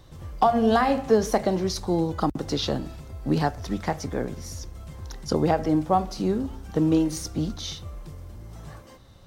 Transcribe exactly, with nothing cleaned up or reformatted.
Unlike the secondary school competition, we have three categories. So we have the impromptu, the main speech,